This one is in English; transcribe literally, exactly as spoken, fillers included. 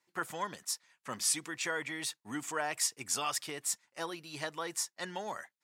Performance, from superchargers, roof racks, exhaust kits, L E D headlights, and more.